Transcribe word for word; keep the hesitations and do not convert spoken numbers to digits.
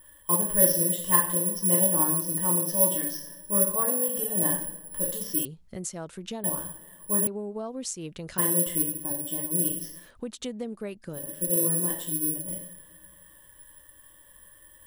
All the prisoners, captains, men-at-arms, and common soldiers were accordingly given up, put to sea, and sailed for Genoa, where they were well received and kindly treated by the Genoese, which did them great good, for they were much in need of it.